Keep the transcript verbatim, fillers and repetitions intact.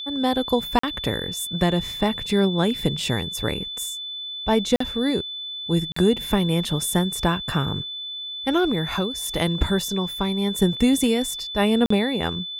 non-medical factors that affect your life insurance rates by Jeff Root with good financial sense dot com. And I'm your host and personal finance enthusiast, Diana Merriam.